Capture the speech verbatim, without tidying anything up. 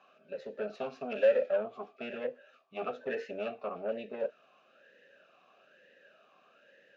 La suspensión similar a un suspiro y el oscurecimiento armónico